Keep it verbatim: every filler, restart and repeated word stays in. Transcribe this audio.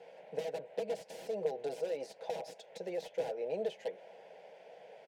They're the biggest single disease cost to the Australian industry.